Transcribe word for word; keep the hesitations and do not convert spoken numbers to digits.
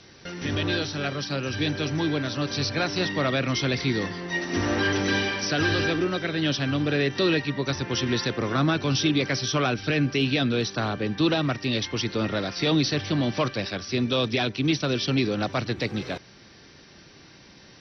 Bienvenidos a La Rosa de los Vientos, muy buenas noches, gracias por habernos elegido. Saludos de Bruno Cardeñosa en nombre de todo el equipo que hace posible este programa, con Silvia Casasola al frente y guiando esta aventura, Martín Expósito en redacción y Sergio Monforte ejerciendo de alquimista del sonido en la parte técnica.